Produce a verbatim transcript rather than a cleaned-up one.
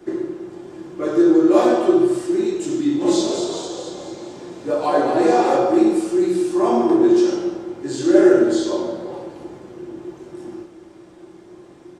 but they were not too free to be Muslims. The idea of being free from religion is rare in Islam.